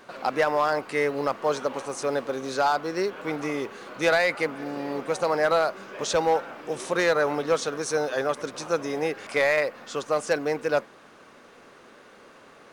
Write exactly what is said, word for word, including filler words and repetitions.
Abbiamo anche un'apposita postazione per i disabili, quindi direi che in questa maniera possiamo offrire un miglior servizio ai nostri cittadini, che è sostanzialmente la